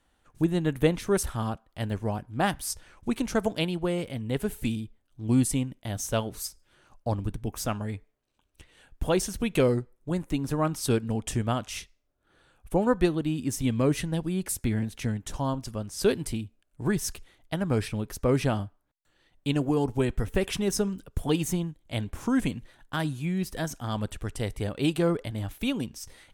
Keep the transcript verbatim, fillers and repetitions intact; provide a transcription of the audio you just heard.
With an adventurous heart and the right maps, we can travel anywhere and never fear losing ourselves. On with the book summary. Places we go when things are uncertain or too much. Vulnerability is the emotion that we experience during times of uncertainty, risk, and emotional exposure. In a world where perfectionism, pleasing, and proving are used as armor to protect our ego and our feelings,